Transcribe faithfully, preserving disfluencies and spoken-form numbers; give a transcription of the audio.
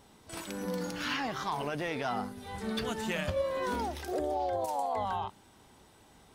太好了，这个，我天，哇！